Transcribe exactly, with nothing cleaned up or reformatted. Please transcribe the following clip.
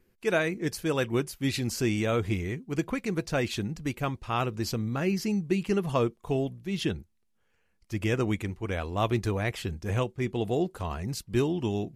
G'day, it's Phil Edwards, Vision C E O here, with a quick invitation to become part of this amazing beacon of hope called Vision. Together we can put our love into action to help people of all kinds build or